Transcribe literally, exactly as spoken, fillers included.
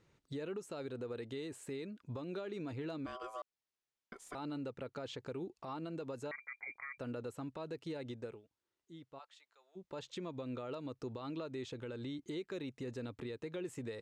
ಎರಡು ಸಾವಿರದವರೆಗೆ ಸೇನ್ ಬಂಗಾಳಿ ಮಹಿಳಾ ಮ್ಯಾಗಝೀನ್ ಆನಂದ ಪ್ರಕಾಶಕರು ಆನಂದ ಬಜಾರ್ ತಂಡದ ಸಂಪಾದಕಿಯಾಗಿದ್ದರು. ಈ ಪಾಕ್ಷಿಕವು ಪಶ್ಚಿಮ ಬಂಗಾಳ ಮತ್ತು ಬಾಂಗ್ಲಾದೇಶಗಳಲ್ಲಿ ಏಕರೀತಿಯ ಜನಪ್ರಿಯತೆ ಗಳಿಸಿದೆ.